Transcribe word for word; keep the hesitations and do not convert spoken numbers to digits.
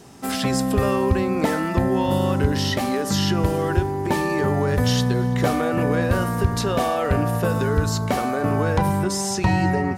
She's floating in the water, she is sure to be a witch. They're coming with the tar and feathers, coming with the seething